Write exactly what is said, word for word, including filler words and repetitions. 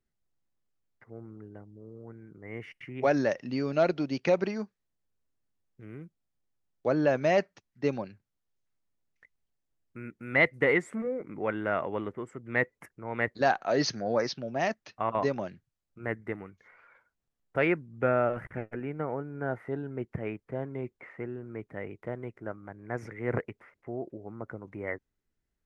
توم ليمون ماشي. ولا ليوناردو دي كابريو مم. ولا مات ديمون؟ م- مات ده اسمه ولا ولا تقصد مات ان هو مات؟ لا، اسمه، هو اسمه مات اه ديمون. مات ديمون. طيب آه، خلينا قلنا فيلم تايتانيك. فيلم تايتانيك لما الناس غرقت فوق وهم كانوا بيعزفوا